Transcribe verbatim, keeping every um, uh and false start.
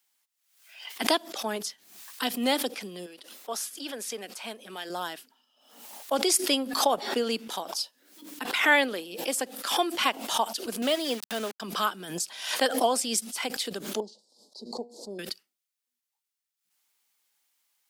At that point, I've never canoed or even seen a tent in my life, or this thing called billy pot. Apparently, it's a compact pot with many internal compartments that Aussies take to the bush to cook food.